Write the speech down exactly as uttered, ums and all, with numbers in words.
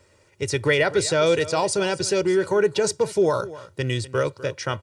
It's a great episode. It's also an episode we recorded just before the news broke that Trump